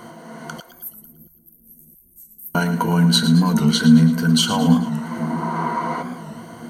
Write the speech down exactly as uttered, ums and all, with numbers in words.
buying coins and models in it and so on.